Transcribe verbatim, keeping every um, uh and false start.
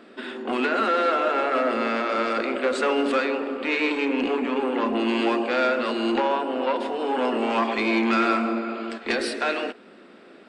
أولئك سوف يؤتيهم أجورهم وكان الله غفورا رحيما. يسأل